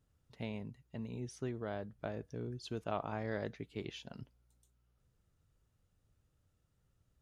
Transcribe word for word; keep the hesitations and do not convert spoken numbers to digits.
contained and easily read by those without higher education.